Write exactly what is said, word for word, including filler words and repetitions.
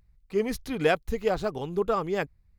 chemistry lab থেকে আসা গন্ধটা আমি এক